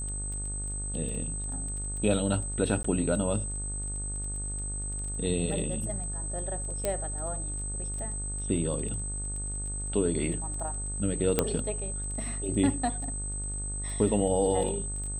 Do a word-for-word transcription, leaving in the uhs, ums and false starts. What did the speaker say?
Eh, quedan algunas playas públicas, ¿no vas? Eh, Bariloche me encantó el refugio de Patagonia, ¿viste? Sí, obvio. Tuve que ir. Un montón. No me quedó otra opción. ¿Viste que? Sí, sí. Fue como